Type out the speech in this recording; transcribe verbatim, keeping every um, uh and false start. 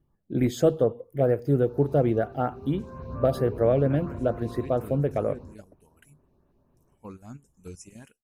L'isòtop radioactiu de curta vida A I va ser probablement la principal font de calor. Holland, Dozier,